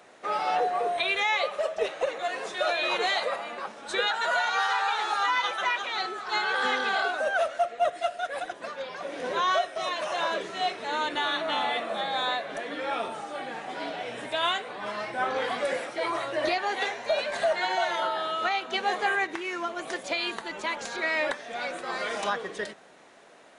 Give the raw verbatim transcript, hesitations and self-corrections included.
Eat it! You gotta chew it. Eat it! Chew it for thirty seconds! thirty seconds! thirty seconds! Five, five, five, six. Oh, no, no. Alright. Is it gone? Give us a... Uh, wait, give us a review. What was the taste, the texture? Like a chicken.